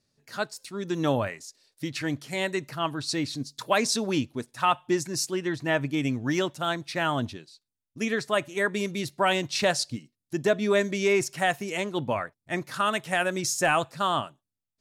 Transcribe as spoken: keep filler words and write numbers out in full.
cuts through the noise, featuring candid conversations twice a week with top business leaders navigating real-time challenges. Leaders like Airbnb's Brian Chesky, the W N B A's Kathy Engelbart, and Khan Academy's Sal Khan.